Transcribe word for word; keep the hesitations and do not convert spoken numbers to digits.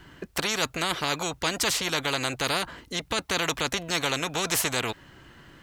ತ್ರಿರತ್ನ ಹಾಗೂ ಪಂಚಶೀಲಗಳ ನಂತರ ಇಪ್ಪತ್ತೆರಡು ಪ್ರತಿಜ್ಞೆಗಳನ್ನು ಬೋಧಿಸಿದರು.